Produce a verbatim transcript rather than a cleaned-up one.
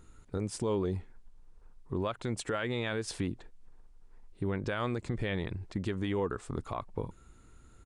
Then slowly, reluctance dragging at his feet, he went down the companion to give the order for the cockboat.